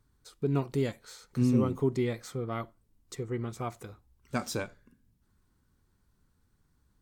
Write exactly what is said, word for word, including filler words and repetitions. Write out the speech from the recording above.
but not D X, because mm. they weren't called D X for about two or three months after. That's it.